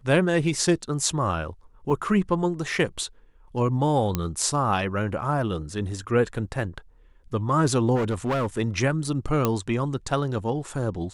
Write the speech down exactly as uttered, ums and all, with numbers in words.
There may he sit and smile, or creep among the ships, or mourn and sigh round islands in his great content, the miser lord of wealth in gems and pearls beyond the telling of all fables.